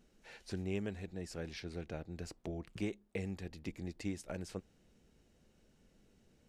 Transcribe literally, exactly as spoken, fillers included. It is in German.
zu nehmen, hätten israelische Soldaten das Boot geentert. Die Dignity ist eines von